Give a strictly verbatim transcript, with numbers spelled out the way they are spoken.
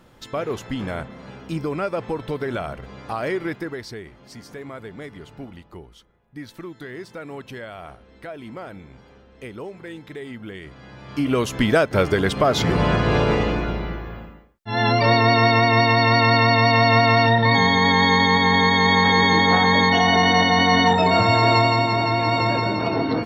Aspar Ospina y donada por Todelar a R T V C, Sistema de Medios Públicos. Disfrute esta noche a Calimán, El Hombre Increíble y Los Piratas del Espacio.